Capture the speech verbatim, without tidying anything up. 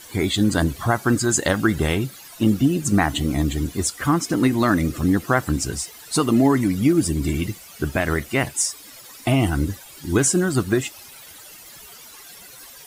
notifications and preferences every day? Indeed's matching engine is constantly learning from your preferences, so the more you use Indeed, the better it gets. And listeners of this